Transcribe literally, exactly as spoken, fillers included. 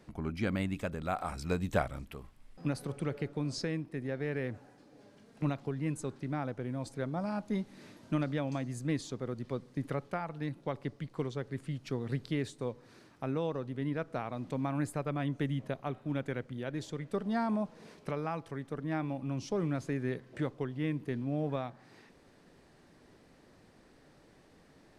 Oncologia medica della A S L di Taranto. Una struttura che consente di avere un'accoglienza ottimale per i nostri ammalati. Non abbiamo mai dismesso però di, di trattarli, qualche piccolo sacrificio richiesto a loro di venire a Taranto, ma non è stata mai impedita alcuna terapia. Adesso ritorniamo, tra l'altro ritorniamo non solo in una sede più accogliente, nuova,